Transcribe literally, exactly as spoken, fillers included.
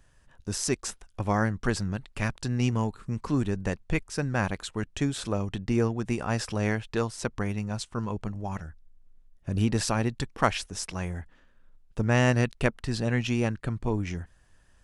The sixth of our imprisonment, Captain Nemo concluded that Pix and Maddox were too slow to deal with the ice layer still separating us from open water, and he decided to crush this layer. The man had kept his energy and composure.